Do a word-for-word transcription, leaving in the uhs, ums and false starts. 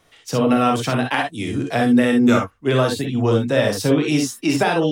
someone and I was trying to at you and then yeah. realised that you weren't there. So is is that all